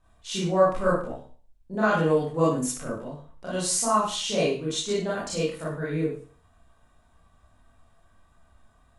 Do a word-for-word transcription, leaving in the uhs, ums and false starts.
She wore purple, not an old woman's purple, but a soft shade which did not take from her youth.